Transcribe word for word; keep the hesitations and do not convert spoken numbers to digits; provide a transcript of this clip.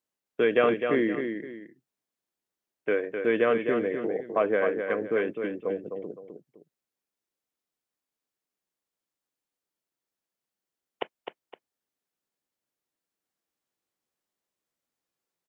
所以这样去，对，所以这样去美国花起来相对轻松很多。